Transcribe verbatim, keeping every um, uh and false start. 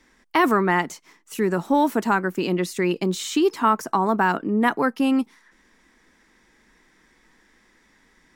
ever met through the whole photography industry, and she talks all about networking,